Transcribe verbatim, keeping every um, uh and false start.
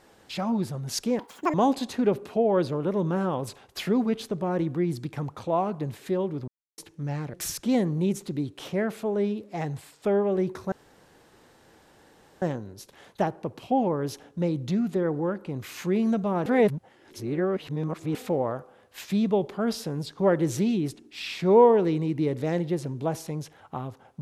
shows on the skin. The multitude of pores or little mouths through which the body breathes become clogged and filled with waste matter. Skin needs to be carefully and thoroughly cleansed, that the pores may do their work in freeing the body. For feeble persons who are diseased surely need the advantages and blessings of